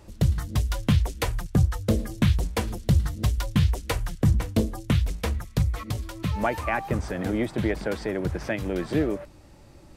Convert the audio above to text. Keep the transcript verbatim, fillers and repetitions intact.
Mike Atkinson, who used to be associated with the Saint Louis Zoo,